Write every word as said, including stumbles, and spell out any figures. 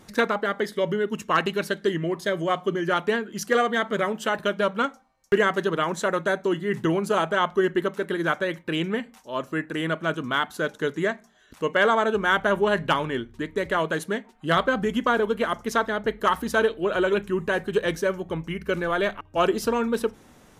साथ आप यहाँ पे इस लॉबी में कुछ पार्टी कर सकते हो, इमोट्स हैं वो आपको मिल जाते हैं। इसके अलावा यहाँ पे राउंड स्टार्ट करते हैं अपना। फिर यहाँ पे जब राउंड स्टार्ट होता है तो ये ड्रोन से आता है, आपको ये पिकअप करके लेके जाता है एक ट्रेन में, और फिर ट्रेन अपना जो मैप सर्च करती है। तो पहला हमारा जो मैप है वो है डाउन हिल। देखते हैं क्या होता है इसमें। यहाँ पे आप देख ही पा रहे होगे कि आपके साथ यहाँ पे काफी सारे और अलग अलग क्यूट टाइप के जो एग्स है वो कंप्लीट करने वाले हैं, और इस राउंड में से